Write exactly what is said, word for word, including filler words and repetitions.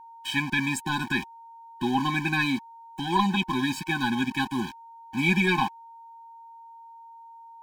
Asian tennis താരത്തെ ടൂർണമെന്റിനായി പോളണ്ടിൽ പ്രവേശിക്കാൻ അനുവദിക്കാത്തത് നീതികേടാണ്.